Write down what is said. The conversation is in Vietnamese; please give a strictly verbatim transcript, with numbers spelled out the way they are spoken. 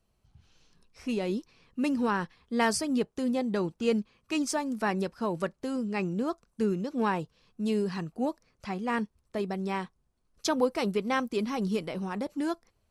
Khi ấy, Minh Hòa là doanh nghiệp tư nhân đầu tiên kinh doanh và nhập khẩu vật tư ngành nước từ nước ngoài như Hàn Quốc, Thái Lan, Tây Ban Nha. Trong bối cảnh Việt Nam tiến hành hiện đại hóa đất nước,